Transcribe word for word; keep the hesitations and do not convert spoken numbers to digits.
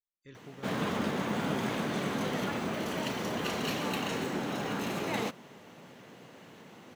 El jugador